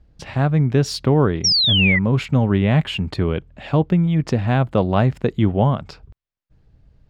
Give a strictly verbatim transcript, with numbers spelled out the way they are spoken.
having this story and the emotional reaction to it helping you to have the life that you want.